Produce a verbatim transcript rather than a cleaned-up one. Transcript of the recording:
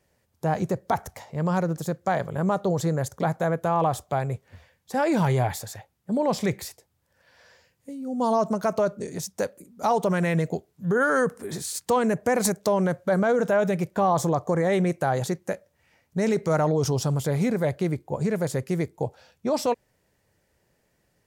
tämä itse pätkä. Ja mä harjoitan se päivällä. Ja mä tuun sinne, sitten kun lähtee vetää alaspäin, niin se on ihan jäässä se. Ja mulla on sliksit. Jumala, mä katsoin, että ja sitten auto menee niin kuin brrr, toinen perse tonne. Mä yritän jotenkin kaasulla korjaa, ei mitään. Ja sitten nelipyörä luisuu semmoiseen hirveä kivikkoon, hirveäseen kivikkoon. Jos on